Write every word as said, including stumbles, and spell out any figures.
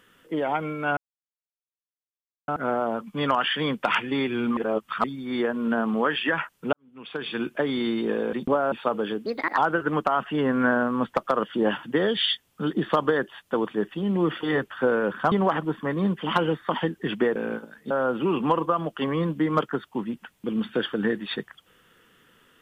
عن اثنين وعشرين تحليل خليا موجه، لم نسجل أي إصابة جديدة. عدد المتعافين مستقر فيه أحد عشر، الإصابات ستة وثلاثين، وفيات خمسين، واحد وثمانين في الحجر الصحي الإجباري. زوج مرضى مقيمين بمركز كوفيد بالمستشفى الهادي شاكر.